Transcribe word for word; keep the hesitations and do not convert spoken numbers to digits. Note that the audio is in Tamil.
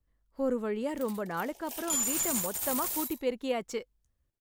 ஒரு வழியா ரொம்ப நாளுக்கு அப்புறம் வீட்ட மொத்தமா கூட்டி பெருக்கியாச்சு.